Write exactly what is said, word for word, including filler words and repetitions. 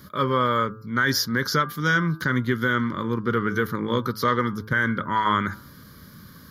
of a nice mix-up for them, kind of give them a little bit of a different look. It's all going to depend on